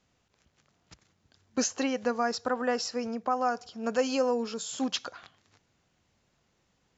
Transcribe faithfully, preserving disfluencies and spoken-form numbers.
быстрее давай исправляй свои неполадки надоела уже сучка